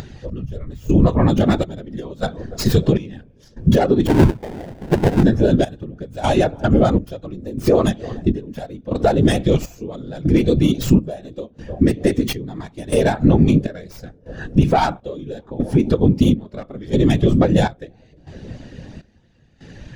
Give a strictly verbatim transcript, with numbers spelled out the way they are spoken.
non c'era nessuno, però una giornata meravigliosa, si sottolinea. Già dodici anni il presidente del Veneto, Luca Zaia, aveva annunciato l'intenzione di denunciare i portali meteo su, al, al grido di sul Veneto, metteteci una macchia nera, non mi interessa. Di fatto il conflitto continuo tra previsioni meteo sbagliate